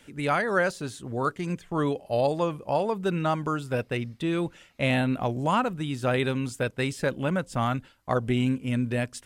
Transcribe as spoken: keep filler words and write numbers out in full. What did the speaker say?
The I R S is working through all of all of the numbers that they do, and a lot of these items that they set limits on are being indexed